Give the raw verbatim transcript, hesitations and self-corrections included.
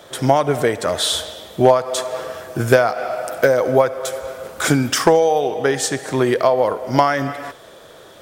to motivate us, what that, uh, what control basically our mind.